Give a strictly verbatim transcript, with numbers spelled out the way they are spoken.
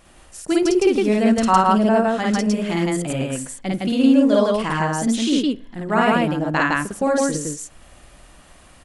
Squinty could hear them talking about hunting the hens' eggs and feeding the little calves and sheep and riding on the backs of horses.